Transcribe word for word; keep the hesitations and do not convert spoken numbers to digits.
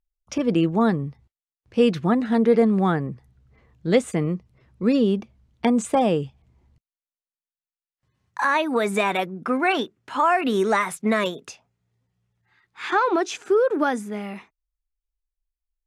Activity one. Page one hundred one. Listen, read, and say. I was at a great party last night. How much food was there?